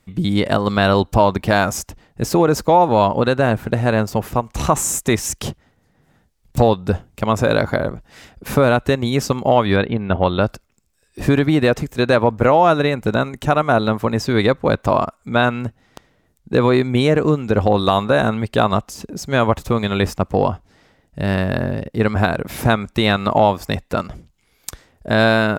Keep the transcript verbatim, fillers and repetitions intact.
B L Metal Podcast. Det är så det ska vara, och det är därför det här är en så fantastisk podd, kan man säga det själv. För att det är ni som avgör innehållet. Huruvida jag tyckte det där var bra eller inte, den karamellen får ni suga på ett tag. Men det var ju mer underhållande än mycket annat som jag har varit tvungen att lyssna på eh, i de här femtioen avsnitten. Eh,